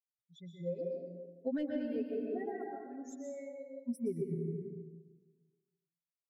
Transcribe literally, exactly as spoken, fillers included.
του σι τζι έι, που μέχρι εκείνη την ημέρα αποτελούσε μυστήριο.